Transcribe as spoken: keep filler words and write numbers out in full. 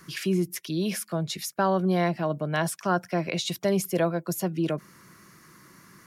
fyzických skončí v spalovniach alebo na skládkach ešte v ten istý rok, ako sa vyrobí.